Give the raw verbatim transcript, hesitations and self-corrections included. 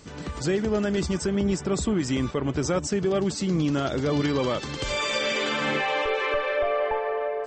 заявила намесніца міністра сувязі і інфарматызацыі Беларусі Ніна Гаўрылава.